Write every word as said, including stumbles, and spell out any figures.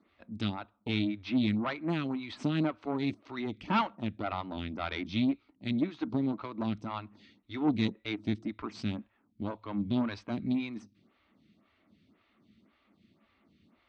dot a g. And right now, when you sign up for a free account at bet online dot a g and use the promo code LOCKEDON, you will get a fifty percent welcome bonus. That means